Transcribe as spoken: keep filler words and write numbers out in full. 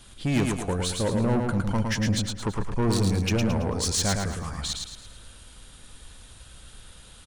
He, of course, felt no compunctions for proposing a general as a sacrifice.